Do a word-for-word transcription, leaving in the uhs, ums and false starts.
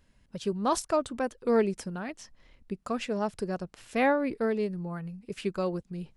But you must go to bed early tonight, because you'll have to get up very early in the morning if you go with me.